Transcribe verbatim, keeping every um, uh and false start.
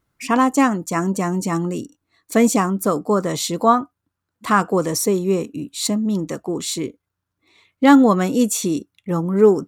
沙拉酱讲讲讲理，分享走过的时光，踏过的岁月与生命的故事，让我们一起融入